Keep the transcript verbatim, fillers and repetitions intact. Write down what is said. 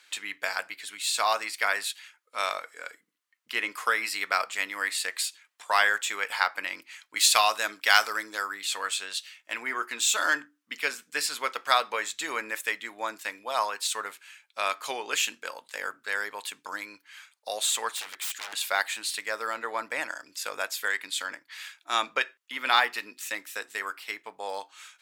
to be bad because we saw these guys uh, getting crazy about January sixth prior to it happening. We saw them gathering their resources, and we were concerned because this is what the Proud Boys do, and if they do one thing well, it's sort of a coalition build. They're they're able to bring all sorts of extremist factions together under one banner, and so that's very concerning. Um, but even I didn't think that they were capable